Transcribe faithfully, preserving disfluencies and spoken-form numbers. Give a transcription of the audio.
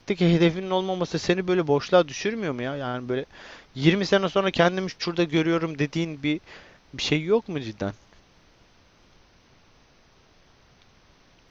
gelecekteki hedefinin olmaması seni böyle boşluğa düşürmüyor mu ya? Yani böyle yirmi sene sonra kendimi şurada görüyorum dediğin bir bir şey yok mu cidden?